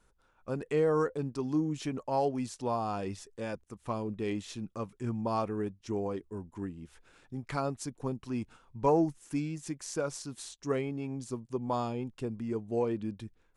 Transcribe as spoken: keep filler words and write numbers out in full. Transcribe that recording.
An error and delusion always lies at the foundation of immoderate joy or grief, and consequently both these excessive strainings of the mind can be avoided